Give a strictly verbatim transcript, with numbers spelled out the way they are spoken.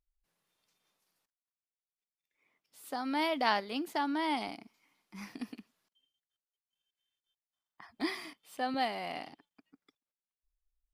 समय डार्लिंग, समय। समय।